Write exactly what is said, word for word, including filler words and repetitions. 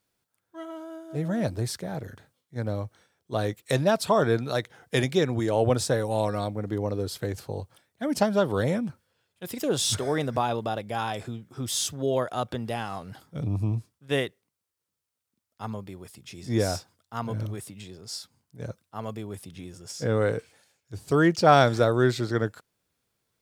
Run. They ran. They scattered. You know, like, and that's hard. And like, and again, we all want to say, "Oh no, I'm going to be one of those faithful." How many times I've ran? I think there's a story in the Bible about a guy who who swore up and down mm-hmm. that I'm gonna be with you, Jesus. Yeah, I'm gonna yeah. be with you, Jesus. Yeah, I'm gonna be with you, Jesus. Anyway, three times that rooster's gonna